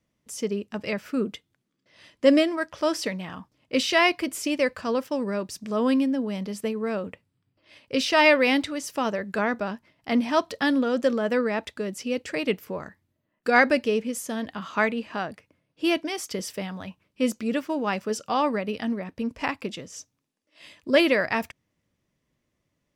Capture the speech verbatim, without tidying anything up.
city of Erfurt. The men were closer now. Ishaiah could see their colorful robes blowing in the wind as they rode. Ishaiah ran to his father, Garba, and helped unload the leather-wrapped goods he had traded for. Garba gave his son a hearty hug. He had missed his family. His beautiful wife was already unwrapping packages. Later, after